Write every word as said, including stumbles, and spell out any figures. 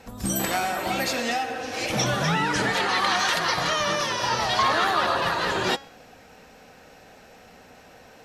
자, 컬렉션이야?